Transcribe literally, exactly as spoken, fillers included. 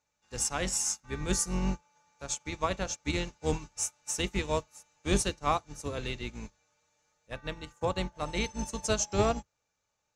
Das heißt, wir müssen das Spiel weiterspielen, um Sephiroths böse Taten zu erledigen. Er hat nämlich vor, den Planeten zu zerstören